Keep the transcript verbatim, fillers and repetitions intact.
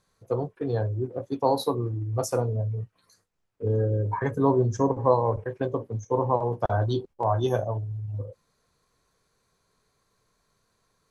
انت ممكن يعني يبقى في تواصل مثلا يعني، آه، الحاجات اللي هو بينشرها، الحاجات اللي انت بتنشرها وتعليقه عليها، او